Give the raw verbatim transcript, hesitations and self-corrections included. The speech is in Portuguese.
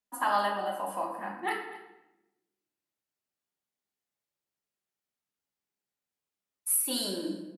Sala levando a fofoca. Sim.